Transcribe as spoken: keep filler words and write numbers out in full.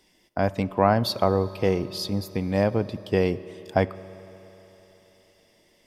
I think rhymes are okay, since they never decay. I